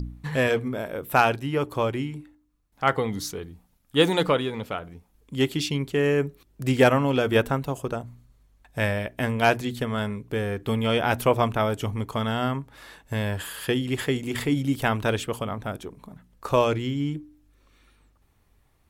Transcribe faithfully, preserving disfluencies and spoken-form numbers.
فردی یا کاری؟ هر کدوم دوست داری. یه دونه کاری یه دونه فردی. یکیش این که دیگران اولویتن تا خودم. انقدری که من به دنیای اطرافم توجه میکنم خیلی خیلی خیلی کمترش به خودم توجه میکنم. کاری